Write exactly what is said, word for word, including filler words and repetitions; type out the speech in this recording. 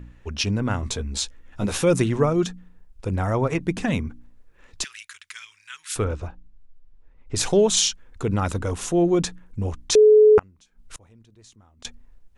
in the mountains, and the further he rode, the narrower it became, till he could go no further. His horse could neither go forward nor turn for him to dismount,